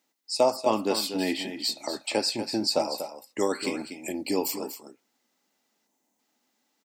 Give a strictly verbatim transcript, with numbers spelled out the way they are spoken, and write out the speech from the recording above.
Southbound destinations are Chessington South, Dorking, and Guildford.